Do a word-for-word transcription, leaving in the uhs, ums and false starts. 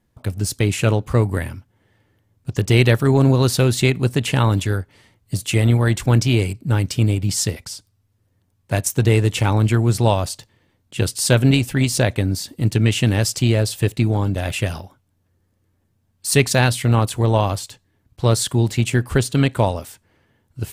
of the Space Shuttle program. But the date everyone will associate with the Challenger is January twenty-eighth, nineteen eighty-six. That's the day the Challenger was lost, just seventy-three seconds into mission S T S fifty-one L. Six astronauts were lost, plus schoolteacher Christa McAuliffe, the